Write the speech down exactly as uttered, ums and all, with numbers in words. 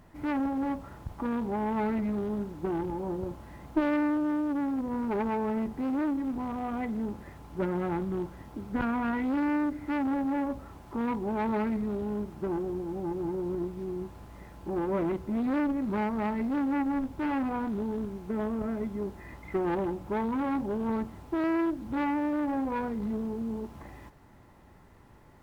Коваю ой, піймаю, зану, знаю, що ковою здою. Ой, піймаю, зану, здаю, що ковою здою.